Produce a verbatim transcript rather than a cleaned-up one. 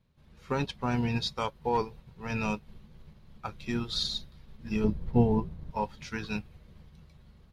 French Prime Minister Paul Reynaud accused Leopold of treason.